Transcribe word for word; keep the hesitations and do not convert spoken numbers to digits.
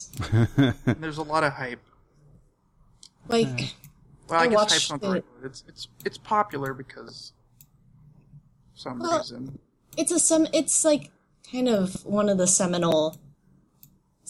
There's a lot of hype. Like, uh, well, I, I guess hype's not the right word. It's it's it's popular because for some well, reason. It's a sem- It's like kind of one of the seminal